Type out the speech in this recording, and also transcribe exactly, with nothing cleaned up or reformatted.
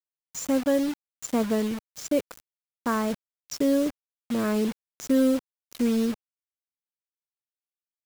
seven seven six five two nine two three.